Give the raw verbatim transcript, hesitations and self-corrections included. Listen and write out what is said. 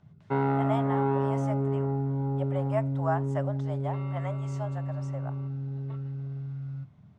De nena volia ser actriu i aprengué a actuar, segons ella, prenent lliçons a casa seva.